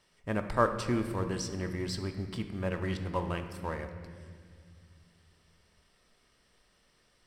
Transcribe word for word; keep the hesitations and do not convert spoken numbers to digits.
and a part two for this interview so we can keep them at a reasonable length for you.